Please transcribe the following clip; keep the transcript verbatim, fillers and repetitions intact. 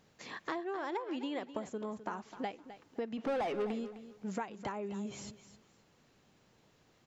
I don't know, I like reading like personal stuff, like when people like really write diaries.